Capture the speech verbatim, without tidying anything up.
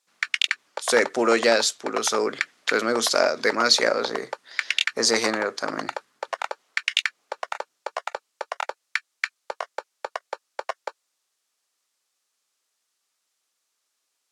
Sí, puro jazz, puro soul. Entonces me gusta demasiado ese, ese género también.